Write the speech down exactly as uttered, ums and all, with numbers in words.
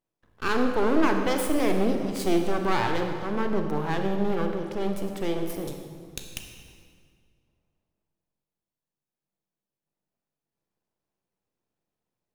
Àǹkóńlá bẹ́ sílẹ̀ ní ìṣèjọba ààrẹ Muhammadu Buhari ní ọdún twenty twenty.